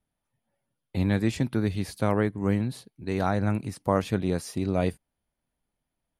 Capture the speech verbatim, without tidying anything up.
In addition to the historic ruins, the island is partially a sea life.